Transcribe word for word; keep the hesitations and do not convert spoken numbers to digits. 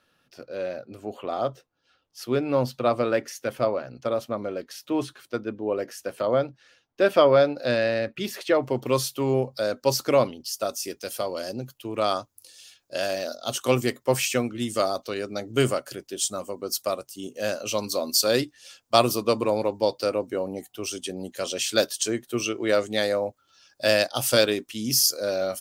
e, dwóch lat, słynną sprawę Lex T V N. Teraz mamy Lex Tusk, wtedy było Lex T V N. T V N, e, PiS chciał po prostu e, poskromić stację T V N, która e, aczkolwiek powściągliwa, to jednak bywa krytyczna wobec partii e, rządzącej. Bardzo dobrą robotę robią niektórzy dziennikarze śledczy, którzy ujawniają e, afery PiS. E,